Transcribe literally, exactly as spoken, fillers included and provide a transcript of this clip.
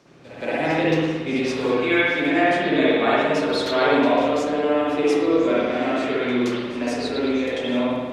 But I haven't, you just go here. You can actually like like and subscribe and also send it on Facebook, but I'm not sure you necessarily get to know